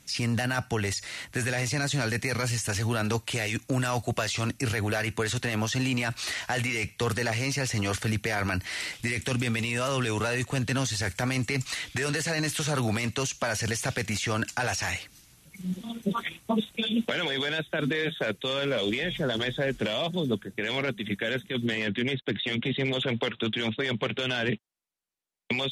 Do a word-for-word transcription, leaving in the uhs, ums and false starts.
Hacienda Nápoles. Desde la Agencia Nacional de Tierras se está asegurando que hay una ocupación irregular y por eso tenemos en línea al director de la agencia, el señor Felipe Arman. Director, bienvenido a W Radio y cuéntenos exactamente de dónde salen estos argumentos para hacerle esta petición a la S A E. Bueno, muy buenas tardes a toda la audiencia, a la mesa de trabajo. Lo que queremos ratificar es que mediante una inspección que hicimos en Puerto Triunfo y en Puerto Nare, hemos